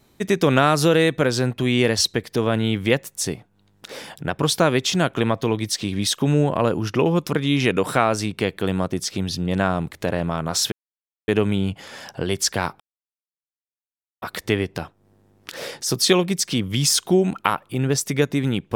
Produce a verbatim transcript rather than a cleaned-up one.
Tyto názory prezentují respektovaní vědci. Naprostá většina klimatologických výzkumů ale už dlouho tvrdí, že dochází ke klimatickým změnám, které má na svědomí lidská aktivita. Sociologický výzkum a investigativní